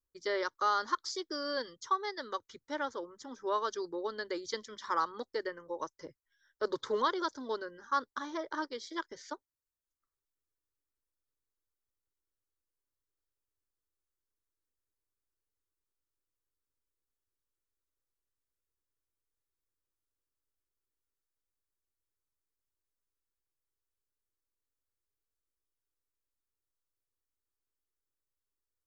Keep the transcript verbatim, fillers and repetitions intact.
이제 약간 학식은 처음에는 막 뷔페라서 엄청 좋아가지고 먹었는데 이젠 좀 잘 안 먹게 되는 것 같아. 야, 너 동아리 같은 거는 한, 하, 해- 하기 시작했어?